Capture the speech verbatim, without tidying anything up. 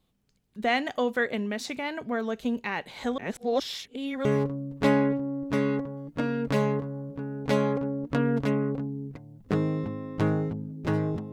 Then over in Michigan, we're looking at Hillary.